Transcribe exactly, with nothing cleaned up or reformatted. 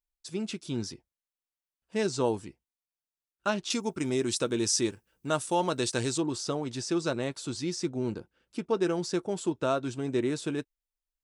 vinte e quinze. Resolve. Artigo primeiro estabelecer, na forma desta resolução e de seus anexos e segunda, que poderão ser consultados no endereço eletrônico